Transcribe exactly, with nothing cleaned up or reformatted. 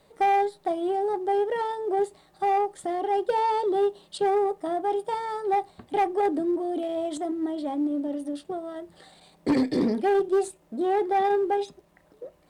Štai labai brangus auksą rageliai, šilką vartelą, rago dungurė išdama žemė barzdu šluot. Gaidys gėda baš...